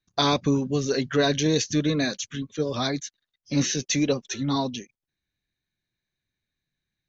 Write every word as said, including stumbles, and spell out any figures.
Apu was a graduate student at Springfield Heights Institute of Technology.